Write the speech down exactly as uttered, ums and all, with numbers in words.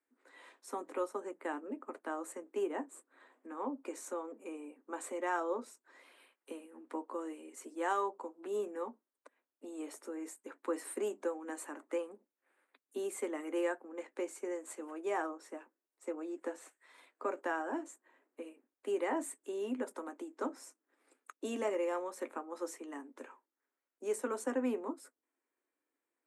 Son trozos de carne cortados en tiras, ¿no? Que son eh, macerados en un poco de sillao con vino y esto es después frito en una sartén y se le agrega como una especie de encebollado, o sea, cebollitas cortadas, eh, tiras y los tomatitos y le agregamos el famoso cilantro. Y eso lo servimos